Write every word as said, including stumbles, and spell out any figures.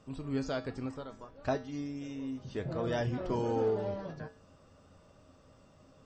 sulhu yasa aka ci nasara ba. Kaji Shekau ya hito